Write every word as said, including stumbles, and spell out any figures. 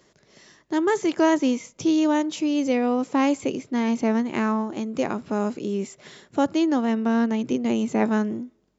number sequence is T one three zero five six nine seven L and date of birth is fourteen November nineteen twenty seven